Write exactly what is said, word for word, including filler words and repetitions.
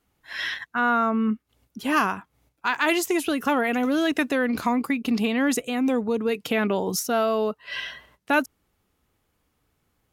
Um, yeah, I, I just think it's really clever. And I really like that they're in concrete containers and they're wood wick candles. So that's